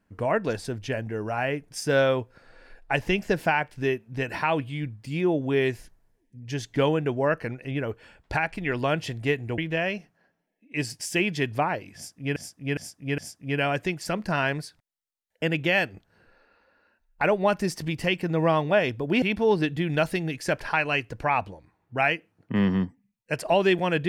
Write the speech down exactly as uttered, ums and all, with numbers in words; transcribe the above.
regardless of gender, right? So I think the fact that that how you deal with just going to work and, you know, packing your lunch and getting to every day is sage advice. You know, you know, you know, you know, I think sometimes, and again, I don't want this to be taken the wrong way, but we have people that do nothing except highlight the problem, right? Mm-hmm. That's all they want to do.